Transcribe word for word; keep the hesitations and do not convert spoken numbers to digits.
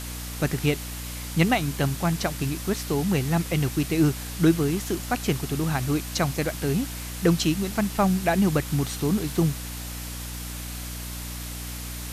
và thực hiện, nhấn mạnh tầm quan trọng của nghị quyết số mười lăm N Q T U đối với sự phát triển của thủ đô Hà Nội trong giai đoạn tới. Đồng chí Nguyễn Văn Phong đã nêu bật một số nội dung